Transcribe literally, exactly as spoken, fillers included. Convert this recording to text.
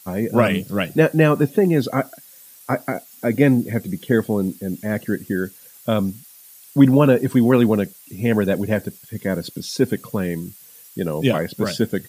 Right, right. Um, right. Now, now the thing is, I, I, I again have to be careful and, and accurate here. Um, we'd want to, if we really want to hammer that, we'd have to pick out a specific claim, you know, yeah, by a specific. Right.